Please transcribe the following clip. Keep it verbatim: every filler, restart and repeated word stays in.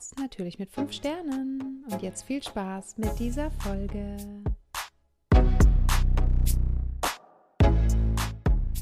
Natürlich mit fünf Sternen. Und jetzt viel Spaß mit dieser Folge.